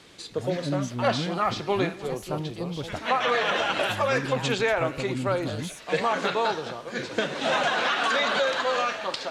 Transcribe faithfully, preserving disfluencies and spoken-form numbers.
Performance now? Yes, well, that's brilliant. By the way, how many punches there on key phrases? Mark the boulders, I don't